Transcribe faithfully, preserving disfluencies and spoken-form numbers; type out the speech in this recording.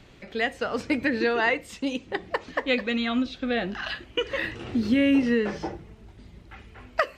Kletsen als ik er zo uitzie. Ja, ik ben niet anders gewend. Jezus.